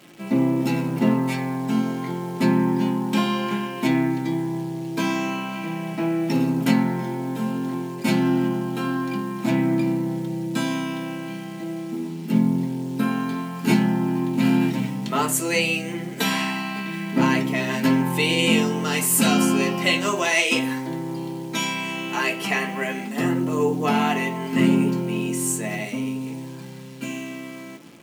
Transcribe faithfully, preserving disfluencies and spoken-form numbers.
Marceline, I can feel myself slipping away. I can't remember what it made me say.